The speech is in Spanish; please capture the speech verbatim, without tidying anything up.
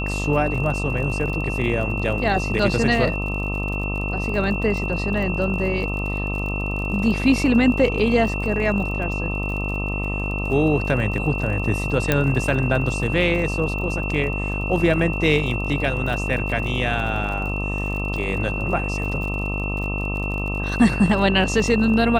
sexuales más o menos, ¿cierto? Que sería un, ya un ya, delito sexual. Básicamente situaciones en donde difícilmente ellas querrían mostrarse. Justamente, justamente. Situaciones donde salen dándose besos, cosas que obviamente implican una cercanía que no es normal, ¿cierto? Bueno, no sé si no es normal.